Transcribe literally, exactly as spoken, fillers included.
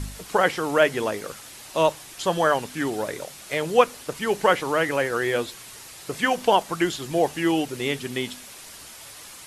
the pressure regulator up somewhere on the fuel rail. And what the fuel pressure regulator is, the fuel pump produces more fuel than the engine needs